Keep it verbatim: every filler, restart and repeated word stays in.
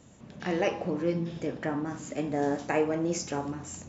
I like Korean the dramas and the Taiwanese dramas